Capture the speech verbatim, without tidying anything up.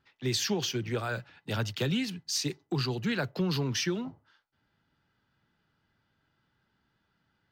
Les sources du ra- des radicalismes, c'est aujourd'hui la conjonction